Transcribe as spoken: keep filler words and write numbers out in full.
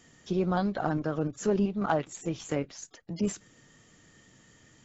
jemand anderen zu lieben als sich selbst. Dies